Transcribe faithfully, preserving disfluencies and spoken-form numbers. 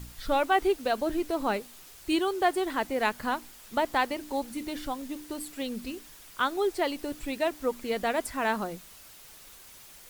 সর্বাধিক ব্যবহৃত হয় তীরন্দাজের হাতে রাখা বা তাদের কবজিতে সংযুক্ত স্ট্রিংটি আঙুল চালিত ট্রিগার প্রক্রিয়া দ্বারা ছাড়া হয়।